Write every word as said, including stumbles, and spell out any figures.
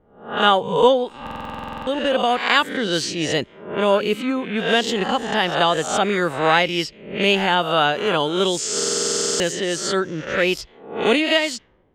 Now, a little bit about after the season. You know, if you, you've mentioned a couple times now that some of your varieties may have, uh, you know, little certain traits. What do you guys